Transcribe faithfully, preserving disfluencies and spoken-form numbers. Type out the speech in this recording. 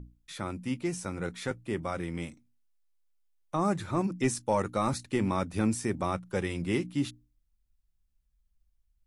शांति के संरक्षक के बारे में आज हम इस पॉडकास्ट के माध्यम से बात करेंगे कि